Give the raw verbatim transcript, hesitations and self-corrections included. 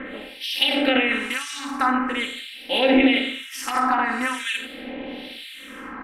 সরকারের নিয়মতান্ত্রিক অধীনে সরকারের নিয়মের